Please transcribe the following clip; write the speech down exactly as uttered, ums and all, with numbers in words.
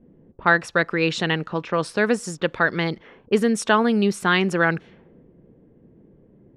Parks, Recreation, and Cultural Services Department is installing new signs around